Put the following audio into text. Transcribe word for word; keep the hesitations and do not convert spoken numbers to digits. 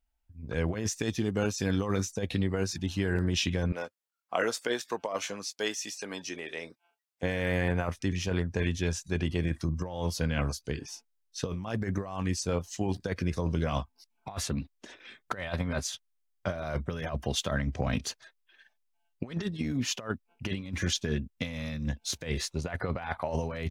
uh, Wayne State University and Lawrence Tech University here in Michigan, uh, aerospace propulsion, space system engineering, and artificial intelligence dedicated to drones and aerospace. So my background is a full technical background. Awesome. Great. I think that's a really helpful starting point. When did you start getting interested in space? Does that go back all the way